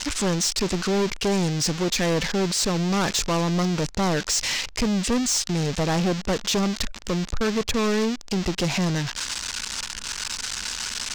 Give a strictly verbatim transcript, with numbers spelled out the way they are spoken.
reference to the great games of which I had heard so much while among the Tharks convinced me that I had but jumped from purgatory into Gehenna.